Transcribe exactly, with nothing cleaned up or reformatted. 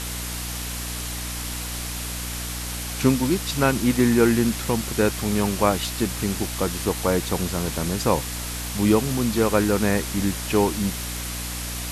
중국이 지난 일 일 열린 트럼프 대통령과 시진핑 국가주석과의 정상회담에서 무역 문제와 관련해 일조